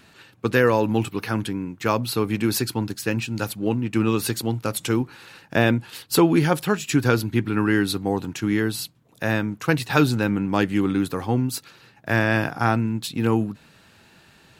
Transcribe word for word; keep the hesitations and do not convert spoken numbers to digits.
But they're all multiple counting jobs. So if you do a six-month extension, that's one. You do another six-month, that's two. Um, so we have thirty-two thousand people in arrears of more than two years. Um, twenty thousand of them, in my view, will lose their homes. Uh, and, you know,